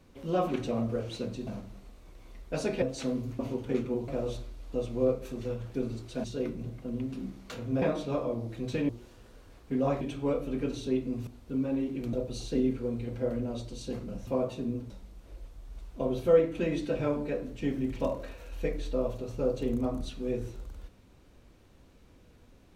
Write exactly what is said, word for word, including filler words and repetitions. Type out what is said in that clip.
Lovely time represented now. As I kept some wonderful people, Kaz does work for the good of the town of Seaton, and a councillor I will continue who like to work for the good of Seaton, the many even are perceived when comparing us to Sidmouth. Fighting, I was very pleased to help get the Jubilee clock fixed after thirteen months with